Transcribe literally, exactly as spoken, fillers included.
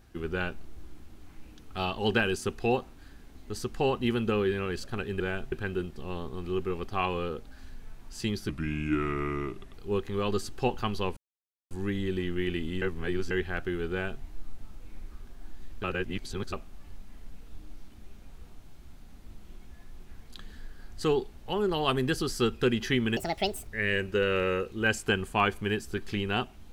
with that. Uh, all that is support. The support, even though you know it's kind of independent on, on a little bit of a tower, seems to be uh, working well. The support comes off really, really easy. Everybody was very happy with that. Got that Eeps looks up. So all in all, I mean, this was uh, thirty-three minutes and uh, less than five minutes to clean up.